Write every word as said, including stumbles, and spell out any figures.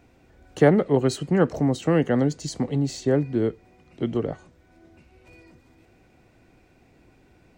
Cam aurait soutenu la promotion avec un investissement initial de de dollars.